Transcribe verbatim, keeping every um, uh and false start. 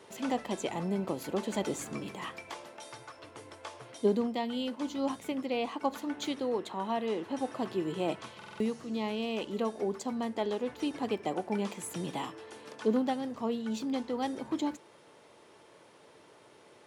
생각하지 않는 것으로 조사됐습니다. 노동당이 호주 학생들의 학업 성취도 저하를 회복하기 위해 교육 분야에 일억 오천만 달러를 투입하겠다고 공약했습니다. 노동당은 거의 이십 년 동안 호주 학생